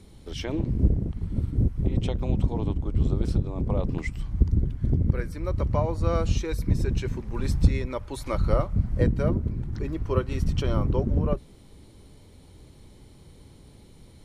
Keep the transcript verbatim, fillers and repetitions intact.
Решен и чакам от хората, от които зависят, да направят нужда. През зимната пауза шест мисля, че футболисти напуснаха. Ета, едни поради изтичане на договора.